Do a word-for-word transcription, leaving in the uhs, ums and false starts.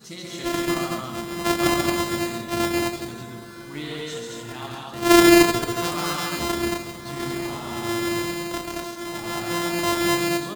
Attention um, to the bridge and how